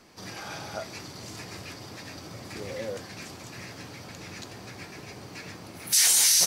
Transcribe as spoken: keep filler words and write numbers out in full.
Uh, yeah, air.